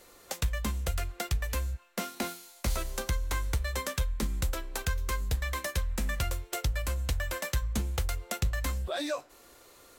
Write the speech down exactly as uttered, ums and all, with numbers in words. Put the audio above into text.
Hey yo!